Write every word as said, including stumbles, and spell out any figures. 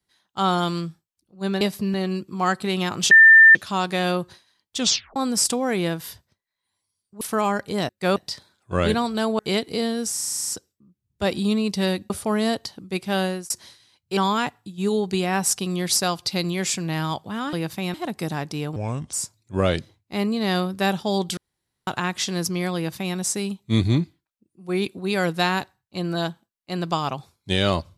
um, women in marketing out in Chicago, just telling the story of for our it. Go. Right. We don't know what it is, but you need to go for it, because if not, you will be asking yourself ten years from now, wow, a fan had a good idea once. Right. And, you know, that whole action is merely a fantasy. Mm-hmm. We we are that in the in the bottle. Yeah.